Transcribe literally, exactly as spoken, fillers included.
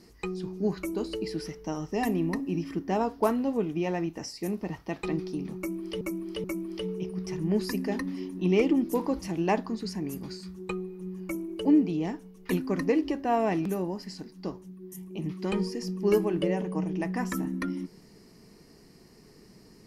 sus gustos y sus estados de ánimo y disfrutaba cuando volvía a la habitación para estar tranquilo, escuchar música y leer un poco, charlar con sus amigos. Un día, el cordel que ataba al lobo se soltó. Entonces pudo volver a recorrer la casa